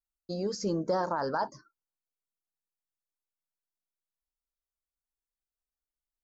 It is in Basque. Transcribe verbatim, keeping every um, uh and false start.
Ius integral bat.